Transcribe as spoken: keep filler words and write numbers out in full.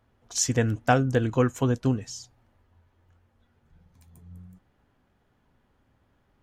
occidental del golfo de Túnez.